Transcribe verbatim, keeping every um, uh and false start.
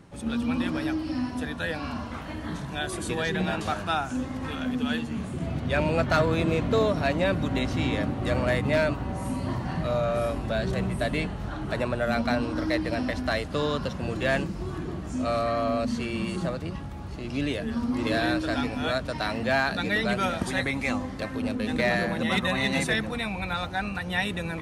Sebelah cuman dia banyak cerita yang nggak sesuai dengan fakta, gitu, gitu aja sih. Yang mengetahui itu hanya Bu Desi ya, yang lainnya eh, Mbak Sandy tadi hanya menerangkan terkait dengan pesta itu, terus kemudian eh, si siapa sih? Si Willy ya, dia saking pula tetangga, tetangga gitu kan, juga punya bengkel, yang punya bengkel. Yang dan ini saya pun yang mengenalkan Nyai dengan